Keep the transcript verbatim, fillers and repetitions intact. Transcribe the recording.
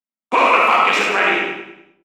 Motherfuckers ready!